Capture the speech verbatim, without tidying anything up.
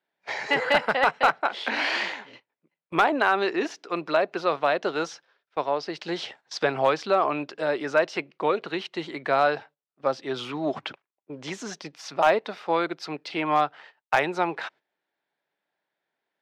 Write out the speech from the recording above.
Mein Name ist und bleibt bis auf Weiteres voraussichtlich Sven Häusler und äh, ihr seid hier goldrichtig, egal was ihr sucht. Dies ist die zweite Folge zum Thema Einsamkeit.